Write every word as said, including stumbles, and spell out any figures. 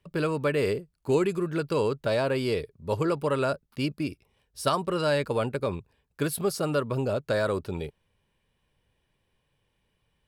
పిలవబడే కోడిగ్రుడ్లతో తయారయ్యే బహుళ పొరల, తీపి సాంప్రదాయక వంటకం క్రిస్మస్ సందర్భంగా తయారవుతుంది.